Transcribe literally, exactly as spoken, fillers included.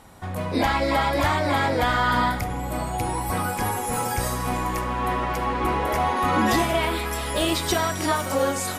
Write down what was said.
La la la la la. Gyere és csatlakozz